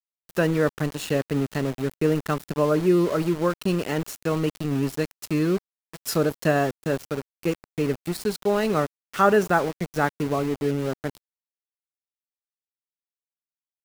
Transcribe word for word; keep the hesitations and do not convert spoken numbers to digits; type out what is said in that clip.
done your apprenticeship and you kind of you're feeling comfortable, are you are you working and still making music too, sort of to, to sort of get creative juices going, or how does that work exactly while you're doing your apprenticeship?